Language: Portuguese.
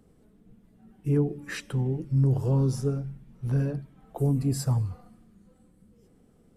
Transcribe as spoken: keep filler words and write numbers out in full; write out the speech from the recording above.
Eu estou no rosa da condição.